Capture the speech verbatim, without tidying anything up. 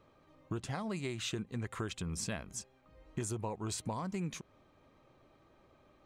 Retaliation in the Christian sense is about responding to